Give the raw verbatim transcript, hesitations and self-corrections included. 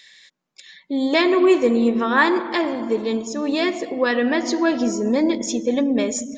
Llan widen yebɣan ad dlen tuyat war ma ttwagezmen si tlemmast.